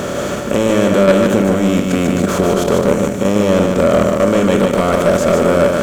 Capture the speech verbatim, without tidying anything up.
And uh, you can read the full story. And uh, I may make a podcast out of that.